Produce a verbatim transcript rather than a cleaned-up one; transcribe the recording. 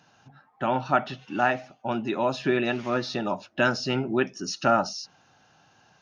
Tom Hartett live on the Australian version of Dancing with the Stars.